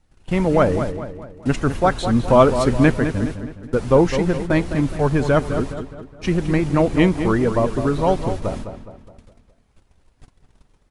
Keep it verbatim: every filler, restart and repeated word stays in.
came away, Mister Flexen thought it significant that though she had thanked him for his efforts, she had made no inquiry about the result of them.